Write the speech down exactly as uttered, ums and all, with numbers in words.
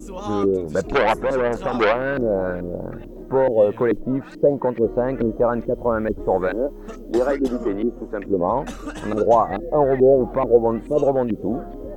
Et, bah, pour rappel, Chambre un, euh, sport euh, collectif cinq contre cinq, un terrain de quatre-vingts mètres sur vingt. Les règles du tennis, tout simplement. On a droit à un rebond ou pas, rebond, pas de rebond du tout.